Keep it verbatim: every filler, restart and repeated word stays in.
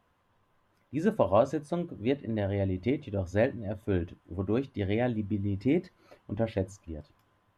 Diese Voraussetzung wird in der Realität jedoch selten erfüllt, wodurch die Reliabilität unterschätzt wird.